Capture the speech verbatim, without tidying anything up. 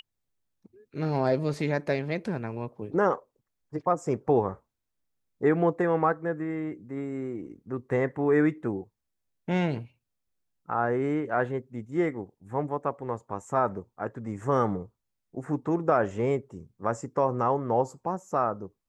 Não, aí você já tá inventando alguma coisa. Não, tipo assim, porra. Eu montei uma máquina de, de, do tempo, eu e tu. Hum, Aí a gente diz, Diego, vamos voltar pro nosso passado? Aí tu diz, vamos. O futuro da gente vai se tornar o nosso passado.